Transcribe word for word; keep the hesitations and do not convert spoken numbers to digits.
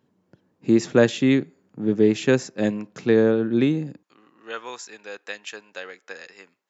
He is flashy vivacious and clearly revels in the attention directed at him